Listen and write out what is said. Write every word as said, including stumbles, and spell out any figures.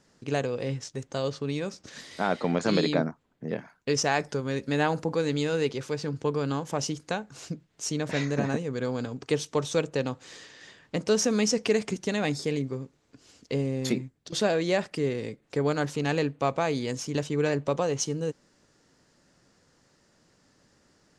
claro, es de Estados Unidos. Ah, como es Y americano. Ya. exacto, me, me da un poco de miedo de que fuese un poco, ¿no? Fascista, sin ofender a nadie, pero bueno, que es por suerte no. Entonces me dices que eres cristiano evangélico. Sí. Eh, ¿tú sabías que, que, bueno, al final el Papa y en sí la figura del Papa desciende